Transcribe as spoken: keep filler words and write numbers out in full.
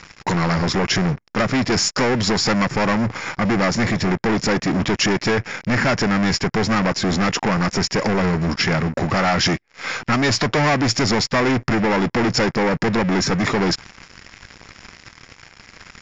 konalého zločinu. Trafíte stĺp so semaforom, aby vás nechytili policajti, utečiete, necháte na mieste poznávaciu značku a na ceste olejovú čiaru ku garáži. Namiesto toho, aby ste zostali, privolali policajtov a podrobili sa dýchovej